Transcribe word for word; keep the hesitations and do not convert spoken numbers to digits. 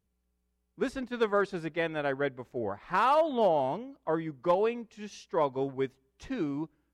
Listen to the verses again that I read before. How long are you going to struggle with two